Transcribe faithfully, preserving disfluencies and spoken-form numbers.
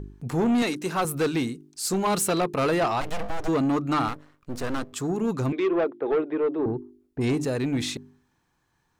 ಭೂಮಿಯ ಇತಿಹಾಸದಲ್ಲಿ ಸುಮಾರು ಸಲ ಪ್ರಳಯ ಆಗಿರ್ಬೋದು ಅನ್ನೋದನ್ನ ಜನ ಚೂರು ಗಂಭೀರವಾಗಿ ತಗೊಳ್ದಿರೋದು ಬೇಜಾರಿನ ವಿಷಯ.